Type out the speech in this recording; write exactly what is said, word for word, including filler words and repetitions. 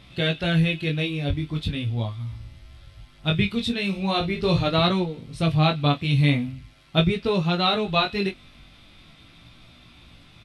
कहता है कि नहीं अभी कुछ नहीं हुआ, अभी कुछ नहीं हुआ, अभी तो हजारों सफ़हात बाकी हैं, अभी तो हजारों बातें